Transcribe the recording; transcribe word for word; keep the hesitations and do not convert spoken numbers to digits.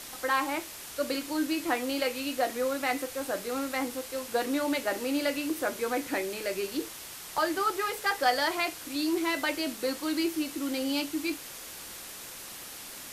कपड़ा है तो बिल्कुल भी ठंड नहीं लगेगी। गर्मियों में पहन सकते हो, सर्दियों में पहन सकते हो। गर्मियों में गर्मी नहीं लगेगी, सर्दियों में ठंड नहीं लगेगी। ऑल्दो जो इसका कलर है क्रीम है, बट ये बिल्कुल भी सी थ्रू नहीं है, क्योंकि